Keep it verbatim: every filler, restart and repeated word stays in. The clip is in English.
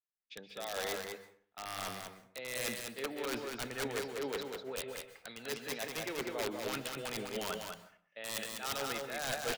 sorry. Um, and it was, I mean, it was, it was quick. I mean, this thing, I think it was about one twenty-one. And not only that, but